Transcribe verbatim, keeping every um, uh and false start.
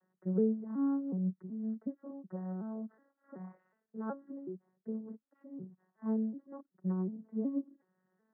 We are a beautiful girl, fresh, lovely, beauty, and not nineteen.